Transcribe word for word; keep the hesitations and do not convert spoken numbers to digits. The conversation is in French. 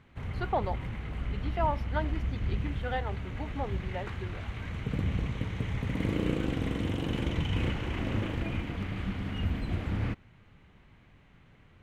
Cependant, les différences linguistiques et culturelles entre groupements de villages demeurent.